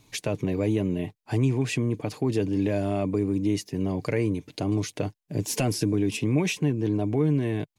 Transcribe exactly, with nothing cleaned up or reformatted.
штатные военные, они, в общем, не подходят для боевых действий на Украине, потому что эти станции были очень мощные, дальнобойные,